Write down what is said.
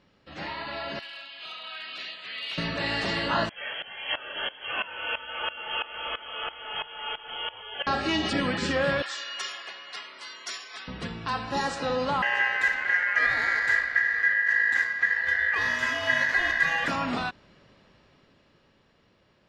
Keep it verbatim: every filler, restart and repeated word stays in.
Into a church, I passed along on my